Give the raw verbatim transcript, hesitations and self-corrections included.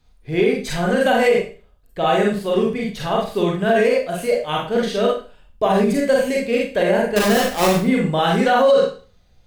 हे छानच आहे! कायमस्वरूपी छाप सोडणारे असे आकर्षक, पाहिजे तसले केक तयार करण्यात आम्ही माहीर आहोत.